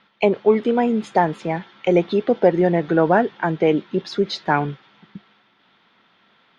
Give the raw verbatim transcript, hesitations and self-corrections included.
En última instancia, el equipo perdió en el global ante el Ipswich Town.